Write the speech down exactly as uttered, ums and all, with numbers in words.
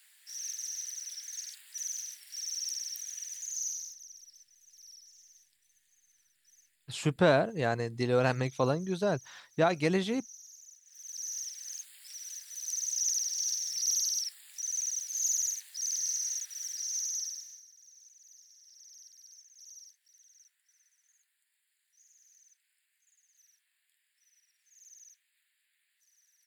Süper. Yani dil öğrenmek falan güzel. Ya geleceği